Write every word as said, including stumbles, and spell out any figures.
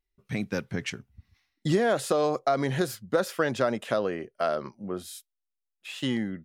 paint that picture. Yeah. So, I mean, his best friend, Johnny Kelly, um, was huge